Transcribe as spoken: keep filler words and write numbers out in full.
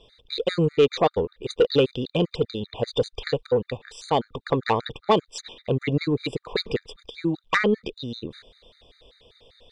The only trouble is that Lady Enterdean has just telephoned her son to come down at once and renew his acquaintance with you and Eve.